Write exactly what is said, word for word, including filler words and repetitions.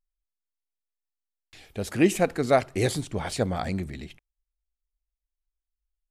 Das Gericht hat gesagt, erstens, du hast ja mal eingewilligt.